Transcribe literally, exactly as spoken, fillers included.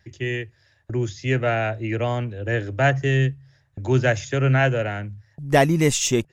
که روسیه و ایران رغبت گذشته رو ندارن. دلیلش چیه؟